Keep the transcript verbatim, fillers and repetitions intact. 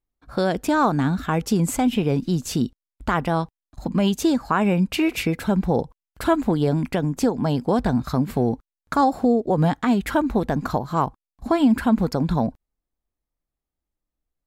和骄傲男孩近三十人一起大招美籍华人支持川普、川普赢拯救美国等横幅，高呼我们爱川普等口号，欢迎川普总统。